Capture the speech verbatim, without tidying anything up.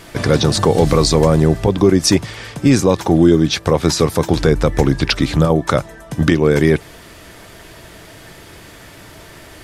Građansko obrazovanje u Podgorici i Zlatko Vujović, profesor Fakulteta političkih nauka. Bilo je riječ